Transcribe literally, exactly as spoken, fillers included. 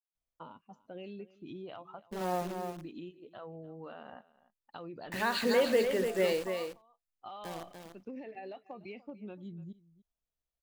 هستغلك في ايه او هطلب منك اه بايه او او يبقى دايما في هحلبك ازاي. اه في طول العلاقة بياخد ما بيدي.